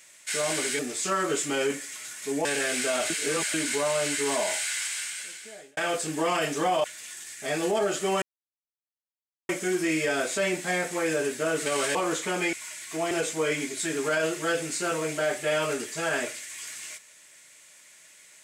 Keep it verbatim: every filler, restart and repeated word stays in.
So I'm going to get in the service mode, the one, and uh, it'll do brine draw. Okay, now it's in brine draw, and the water is going through the uh, same pathway that it does go ahead. The water is coming, going this way. You can see the resin settling back down in the tank.